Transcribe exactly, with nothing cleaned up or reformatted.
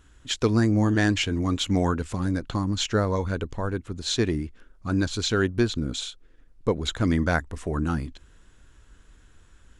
The Langmore mansion once more defined that Thomas Strello had departed for the city on necessary business, but was coming back before night.